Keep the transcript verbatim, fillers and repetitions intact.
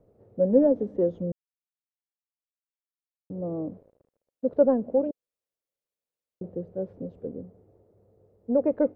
Menü yazıyorsun. Nuk të dhanë kur një të stasë një shpëgim. Nuk e kërk